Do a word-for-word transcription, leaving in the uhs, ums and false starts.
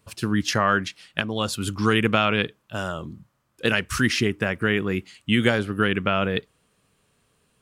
to recharge. M L S was great about it, um, and I appreciate that greatly. You guys were great about it.